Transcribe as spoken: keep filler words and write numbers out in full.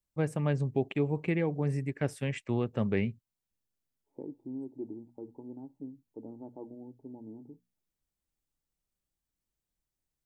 conversar mais um pouquinho. Eu vou querer algumas indicações tuas também. Certinho, meu querido. A gente pode combinar sim. Podemos marcar algum outro momento.